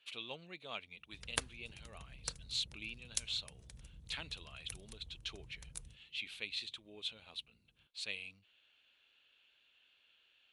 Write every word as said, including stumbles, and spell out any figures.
After long regarding it with envy in her eyes and spleen in her soul, tantalized almost to torture, she faces towards her husband, saying,